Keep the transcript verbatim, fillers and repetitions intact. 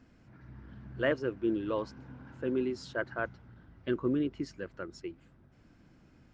Lives have been lost, families shattered, and communities left unsafe.